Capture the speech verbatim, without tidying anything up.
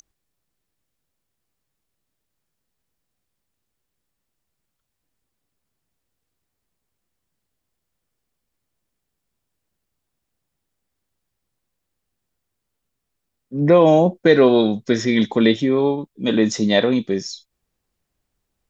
No, pero pues en el colegio me lo enseñaron y pues